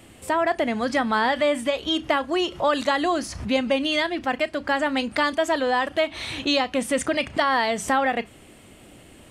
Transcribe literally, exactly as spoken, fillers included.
Ahora tenemos llamada desde Itagüí. Olga Luz, bienvenida a Mi Parque Tu Casa. Me encanta saludarte y a que estés conectada a esta hora.